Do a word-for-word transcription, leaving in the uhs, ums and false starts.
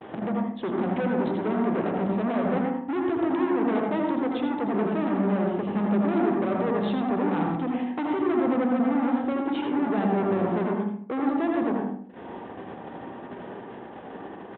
Sul campione di studenti della classe media, l'otto virgola quattro per cento delle femmine e il sessantadue virgola due per cento dei maschi afferma di avere problemi estetici legati ai penseri, e lo stato